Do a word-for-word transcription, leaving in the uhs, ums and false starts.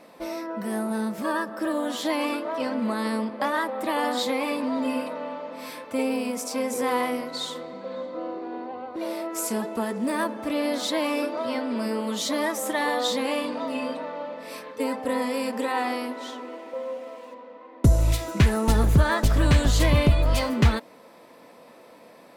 Головокружение в моем отражении. Ты исчезаешь. Все под напряжением, мы уже в сражении. Ты проиграешь. Головокружение.